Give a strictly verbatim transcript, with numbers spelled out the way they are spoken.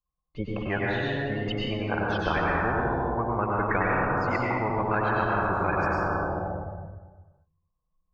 Die Kirche, die diente als Steinbruch und man begann, sie im Chorbereich abzureißen.